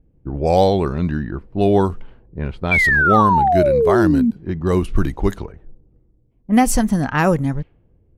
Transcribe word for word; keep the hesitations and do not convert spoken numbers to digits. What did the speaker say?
your wall or under your floor, and it's nice and warm and good environment, it grows pretty quickly. And that's something that I would never